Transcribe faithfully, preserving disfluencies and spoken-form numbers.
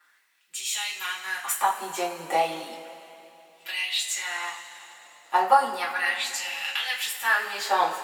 Dzisiaj mamy ostatni dzień daily. Wreszcie. Albo i nie wreszcie, ale przez cały miesiąc.